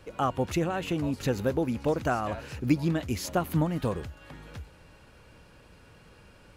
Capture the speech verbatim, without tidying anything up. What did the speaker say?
A po přihlášení přes webový portál vidíme i stav monitoru.